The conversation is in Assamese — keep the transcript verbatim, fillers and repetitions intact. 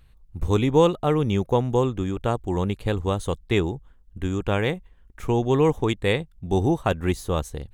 ভলীবল আৰু নিউকম্ব বল দুয়োটা পুৰণি খেল হোৱা স্বত্ত্বেও দুয়োটাৰে থ্ৰ'বলৰ সৈতে বহু সাদৃশ্য আছে।